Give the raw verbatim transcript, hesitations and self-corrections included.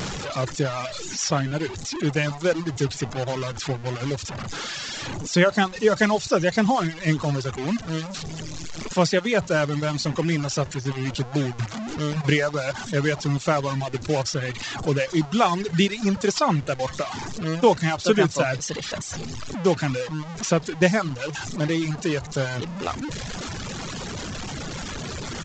att jag signar ut. Utan jag är väldigt duktig på att hålla två bollar i luften. Så jag kan, jag kan ofta jag kan ha en, en konversation. Mm. Fast jag vet även vem som kom in och satte sig vid vilket bord mm. bredvid. Jag vet ungefär vad de hade på sig. Och det, ibland blir det intressant där borta. Mm. Då kan jag absolut så här. Då kan det. Mm. Så att det händer. Men det är inte jätte... Ibland.